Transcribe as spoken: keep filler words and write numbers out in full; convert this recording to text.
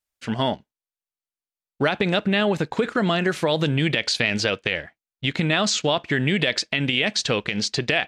from home. Wrapping up now with a quick reminder for all the Nudex fans out there. You can now swap your Nudex N D X tokens to D E